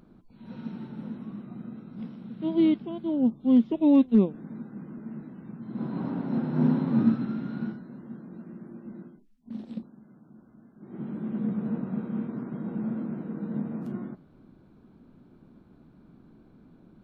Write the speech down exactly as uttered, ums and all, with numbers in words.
저기 차도 거의 쏘고 있네요.